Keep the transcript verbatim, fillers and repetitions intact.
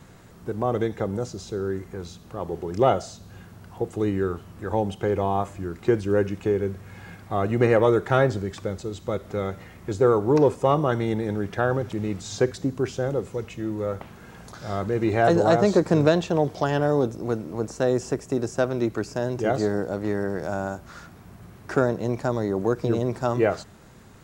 the amount of income necessary is probably less. Hopefully your, your home's paid off, your kids are educated. Uh, you may have other kinds of expenses, but uh, is there a rule of thumb? I mean, in retirement, you need sixty percent of what you uh, uh, maybe had I, I think a conventional planner would, would, would say sixty to seventy percent yes. of your, of your uh, current income or your working your, income. Yes.